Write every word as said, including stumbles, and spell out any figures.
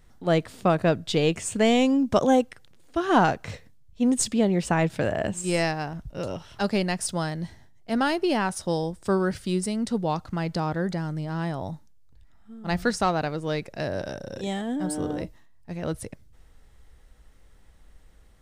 like fuck up Jake's thing, but like fuck, he needs to be on your side for this. Yeah. Ugh. Okay, next one. Am I the asshole for refusing to walk my daughter down the aisle? When I first saw that, I was like, uh, yeah, absolutely. Okay, let's see.